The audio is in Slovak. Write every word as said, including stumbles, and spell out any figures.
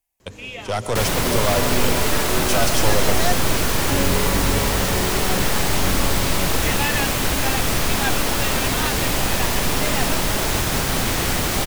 že ako rešpektovať čas človeka.